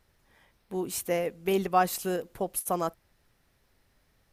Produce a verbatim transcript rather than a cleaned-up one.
Bu işte belli başlı pop sanat